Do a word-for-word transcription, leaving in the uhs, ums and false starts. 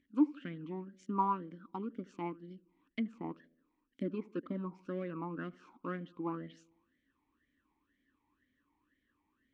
The stranger smiled a little sadly and said, "That is the common story among us orange dwellers."